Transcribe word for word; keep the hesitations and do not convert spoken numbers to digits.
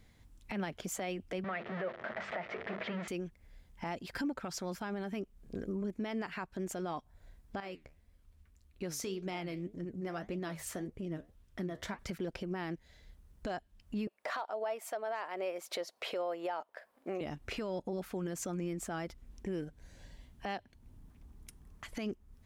And like you say, they might look aesthetically pleasing. Uh, you come across them all the time, and I think with men that happens a lot. Like, you'll see men, and, and they might be nice and, you know, an attractive looking man, but you cut away some of that and it is just pure yuck. Yeah. Pure awfulness on the inside. Ugh. Uh, I think